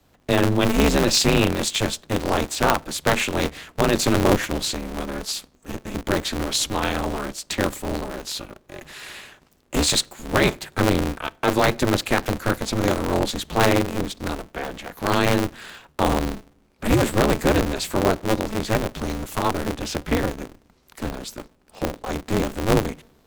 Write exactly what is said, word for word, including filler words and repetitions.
And when he's in a scene, it's just, it lights up, especially when it's an emotional scene, whether it's, he breaks into a smile, or it's tearful, or it's, uh, he's just great. I mean, I've liked him as Captain Kirk in some of the other roles he's played. He was not a bad Jack Ryan. Um, but he was really good in this for what little he's ever playing the father who disappeared. That kind of is the whole idea of the movie.